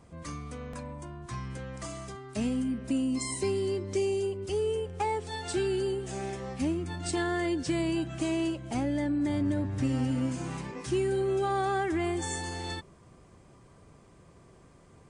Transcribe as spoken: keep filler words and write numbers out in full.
A, B, C, D, E, F, G, H, I, J, K, L, M, N, O, P, Q, R, S,